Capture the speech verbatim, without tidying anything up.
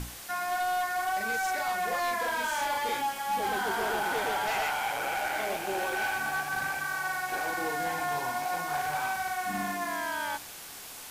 And you stop. What you got me sucking? Oh boy.